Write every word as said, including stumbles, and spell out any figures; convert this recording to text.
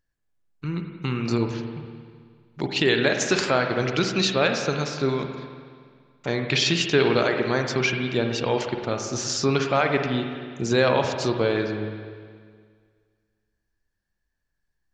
Mm, mm, So, okay, letzte Frage. Wenn du das nicht weißt, dann hast du bei Geschichte oder allgemein Social Media nicht aufgepasst. Das ist so eine Frage, die sehr oft so bei so